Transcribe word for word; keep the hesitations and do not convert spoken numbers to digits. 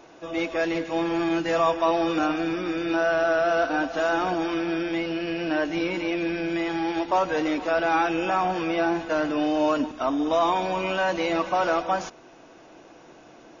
رَبِّكَ لِتُنذِرَ قَوْمًا مَّا أَتَاهُم مِّن نَّذِيرٍ مِّن قَبْلِكَ لَعَلَّهُمْ يَهْتَدُونَ اللَّهُ الَّذِي خَلَقَ